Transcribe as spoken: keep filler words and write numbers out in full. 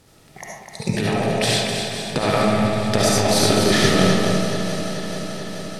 Glaubt daran, das Außerirdische